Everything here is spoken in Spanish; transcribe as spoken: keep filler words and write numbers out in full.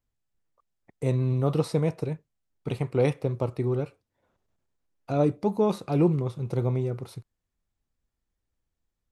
En otros semestres, por ejemplo este en particular, hay pocos alumnos, entre comillas, por sector.